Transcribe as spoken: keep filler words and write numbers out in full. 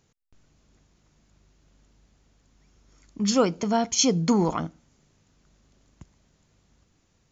джой ты вообще дура